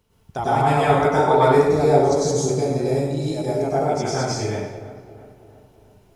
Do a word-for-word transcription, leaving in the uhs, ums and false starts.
Tamaina horretako baretia lortzen zuten lehen bi herritarrak izan ziren.